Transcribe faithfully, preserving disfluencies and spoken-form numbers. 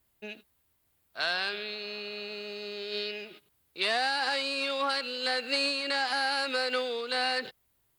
آمين. يا أيها الذين آمنوا لا